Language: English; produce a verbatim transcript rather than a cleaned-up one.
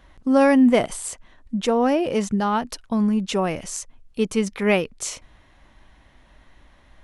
Learn this: joy is not only joyous, it is great.